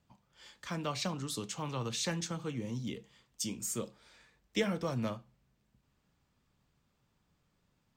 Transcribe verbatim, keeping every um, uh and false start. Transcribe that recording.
看到上主所创造的山川和原野景色。第二段呢，